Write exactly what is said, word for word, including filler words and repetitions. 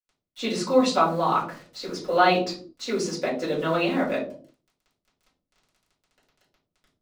She discoursed on Locke. She was polite. She was suspected of knowing Arabic.